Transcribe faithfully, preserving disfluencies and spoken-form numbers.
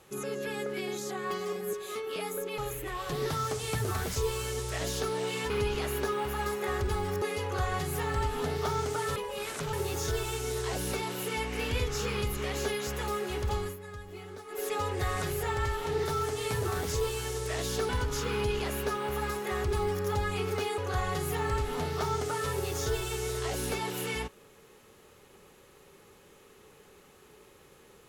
Тебе бежать, если узнать, но не молчи, прошу не, я снова тону в твоих глазах. Мы оба не ничьи, а сердце кричит, скажи, что не поздно вернуть все назад. Но не молчи, прошу молчи, я снова тону в твоих мил глазах. Мы оба ничьи, а сердце